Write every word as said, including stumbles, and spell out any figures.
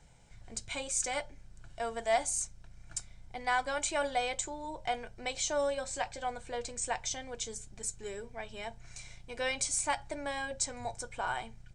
and paste it over this. And now go into your layer tool and make sure you're selected on the floating selection, which is this blue right here. You're going to set the mode to multiply.